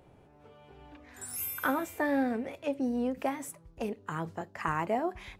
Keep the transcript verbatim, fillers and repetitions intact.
Awesome! If you guessed an avocado,